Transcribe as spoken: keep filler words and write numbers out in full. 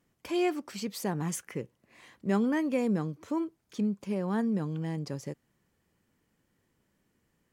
케이에프 구십사 마스크, 명란계의 명품 김태환 명란젓의